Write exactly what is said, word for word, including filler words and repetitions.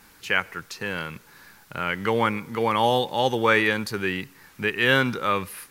chapter ten, uh, going going all, all the way into the, the end of